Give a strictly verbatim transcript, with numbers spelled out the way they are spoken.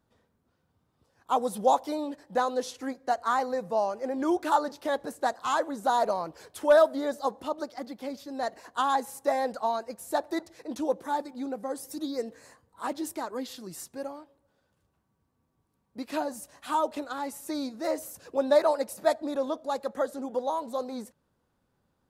I was walking down the street that I live on, in a new college campus that I reside on, twelve years of public education that I stand on, accepted into a private university, and I just got racially spit on. Because how can I see this when they don't expect me to look like a person who belongs on these